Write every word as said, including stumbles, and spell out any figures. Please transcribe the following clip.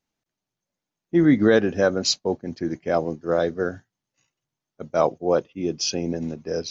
He regretted having spoken to the cattle driver about what he had seen in the desert.